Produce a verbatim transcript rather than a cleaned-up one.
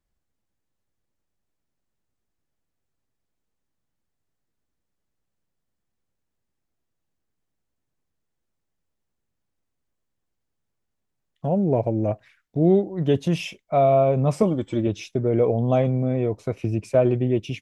Allah Allah. Bu geçiş e, nasıl bir tür geçişti? Böyle online mı yoksa fiziksel bir geçiş